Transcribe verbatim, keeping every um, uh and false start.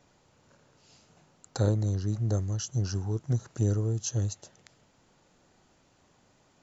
тайная жизнь домашних животных первая часть